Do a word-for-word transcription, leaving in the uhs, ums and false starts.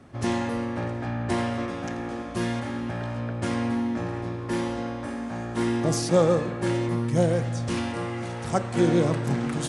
On se guette, traqué à bout de